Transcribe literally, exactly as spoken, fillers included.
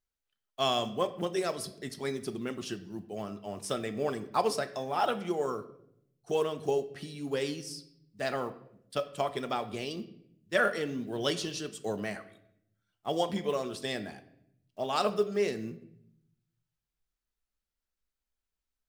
Um, one, one thing I was explaining to the membership group on, on Sunday morning, I was like, a lot of your quote unquote P U As that are t- talking about game, they're in relationships or married. I want people to understand that. A lot of the men